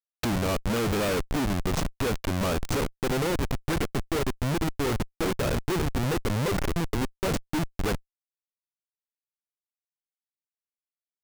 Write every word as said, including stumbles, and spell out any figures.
do not know that I approve of the suggestion myself, but in order to bring it before the committee or debate, I am willing to make a motion to request these